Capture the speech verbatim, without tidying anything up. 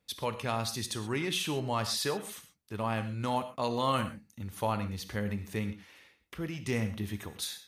This podcast is to reassure myself that I am not alone in finding this parenting thing pretty damn difficult.